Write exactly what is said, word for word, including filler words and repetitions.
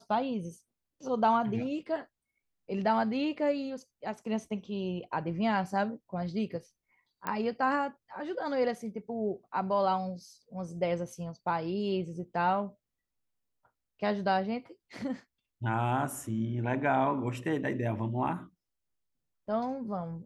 países. Vou dar uma dica, ele dá uma dica e os, as crianças têm que adivinhar, sabe? Com as dicas. Aí eu tava ajudando ele, assim, tipo, a bolar uns, umas ideias, assim, uns países e tal. Quer ajudar a gente? Ah, sim, legal. Gostei da ideia. Vamos lá? Então, vamos.